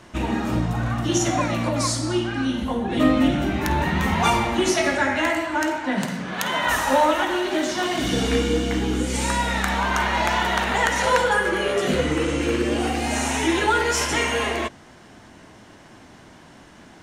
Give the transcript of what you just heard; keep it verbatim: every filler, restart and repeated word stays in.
He said, but they gonna sweep me, oh baby. He said, because I got it like that. All I need is change. That's all I need. Do you understand?